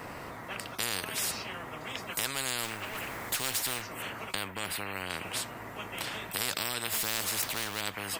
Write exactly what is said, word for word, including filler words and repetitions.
Eminem, Twista, and Busta Rhymes. They are the fastest three rappers